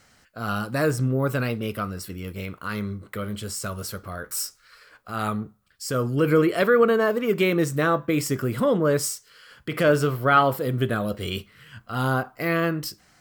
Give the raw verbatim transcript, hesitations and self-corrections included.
Uh, that is more than I make on this video game. I'm going to just sell this for parts. Um, so literally everyone in that video game is now basically homeless because of Ralph and Vanellope. Uh, and